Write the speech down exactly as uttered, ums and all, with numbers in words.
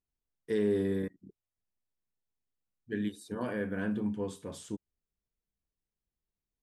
E bellissimo, è veramente un posto assurdo.